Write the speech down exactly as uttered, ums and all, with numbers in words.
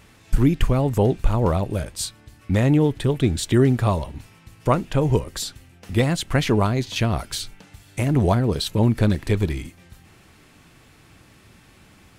three twelve volt power outlets, manual tilting steering column, front tow hooks, gas pressurized shocks, and wireless phone connectivity.